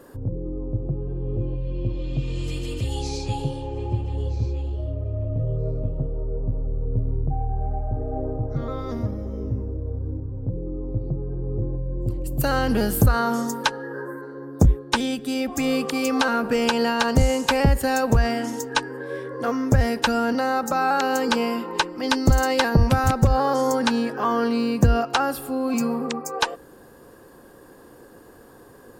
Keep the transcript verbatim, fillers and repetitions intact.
Time to sound. Piki piki mapela ninketa we. Nombeko na banye. Mina yang baboni. Only got us for you.